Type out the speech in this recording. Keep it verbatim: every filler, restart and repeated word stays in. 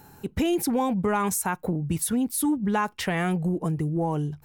He paints one brown circle between two black triangles on the wall.